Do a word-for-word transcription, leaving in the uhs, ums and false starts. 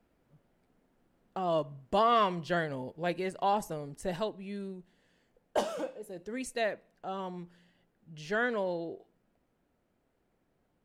a bomb journal. Like, it's awesome to help you. It's a three-step um, journal